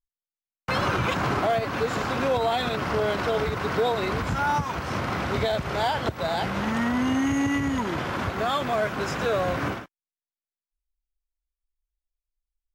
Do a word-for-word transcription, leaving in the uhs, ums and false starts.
Alright, this is the new alignment for until we get to Billings. We got Matt in the back. And now Martha still.